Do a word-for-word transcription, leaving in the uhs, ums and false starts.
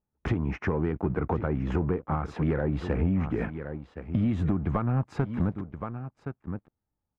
Při níž člověku drkotají zuby a svírají se hýždě. Jízdu dvanáct set metrů.